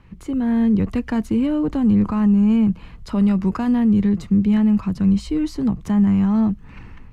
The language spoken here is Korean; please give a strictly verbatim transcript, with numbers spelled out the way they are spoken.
하지만 여태까지 해오던 일과는 전혀 무관한 일을 준비하는 과정이 쉬울 순 없잖아요.